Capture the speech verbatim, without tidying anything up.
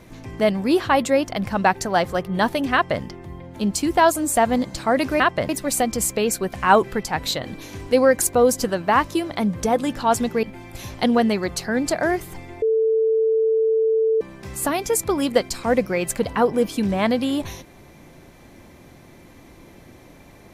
then rehydrate and come back to life like nothing happened. In two thousand seven, tardigrades were sent to space without protection. They were exposed to the vacuum and deadly cosmic rays, and when they returned to Earth, scientists believe that tardigrades could outlive humanity